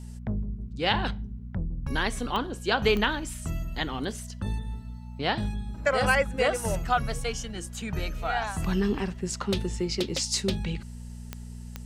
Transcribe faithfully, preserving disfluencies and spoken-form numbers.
Yeah. Nice and honest. Yeah, they're nice and honest. Yeah. This, this conversation is too big for yeah. us. Bonang Arthur's conversation is too big.